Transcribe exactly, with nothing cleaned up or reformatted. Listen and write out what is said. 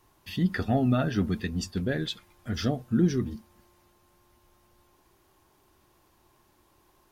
Scientifique rend hommage au botaniste belge Jean Le Joly.